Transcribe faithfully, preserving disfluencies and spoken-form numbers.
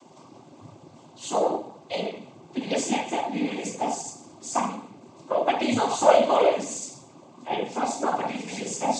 So, in previous lecture, we will discuss some properties of soil tolerance. And first property we discuss